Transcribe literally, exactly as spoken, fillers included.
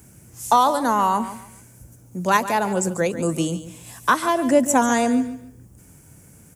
all in all, Black Adam was a great movie. I had a good time.